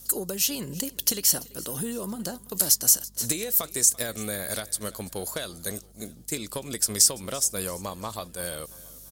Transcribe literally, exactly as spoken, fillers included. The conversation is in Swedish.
aubergine-dipp till exempel då, hur gör man det på bästa sätt? Det är faktiskt en rätt som jag kom på själv. Den tillkom liksom i somras när jag och mamma hade